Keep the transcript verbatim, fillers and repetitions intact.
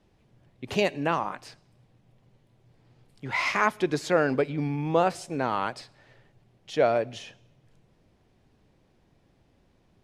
You can't not. You have to discern, but you must not judge.